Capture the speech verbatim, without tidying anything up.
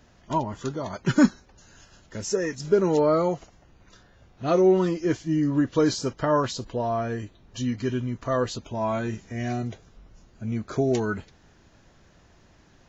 Oh, I forgot. Like I say, it's been a while. Not only if you replace the power supply, do you get a new power supply and a new cord.